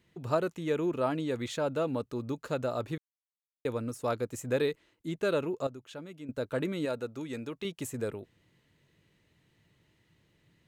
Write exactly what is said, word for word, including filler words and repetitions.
ಭಾರತೀಯರು ರಾಣಿಯ ವಿಷಾದ ಮತ್ತು ದುಃಖದ ಅಭಿವ್ಯಕ್ತಿಯನ್ನು ಸ್ವಾಗತಿಸಿದರೆ, ಇತರರು ಅದು ಕ್ಷಮೆಗಿಂತ ಕಡಿಮೆಯಾದದ್ದು ಎಂದು ಟೀಕಿಸಿದರು.